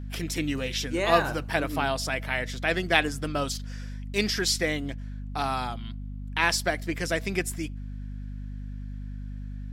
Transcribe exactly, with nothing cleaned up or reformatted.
continuation yeah. of the pedophile mm-hmm. psychiatrist. I think that is the most interesting um, aspect, because I think it's the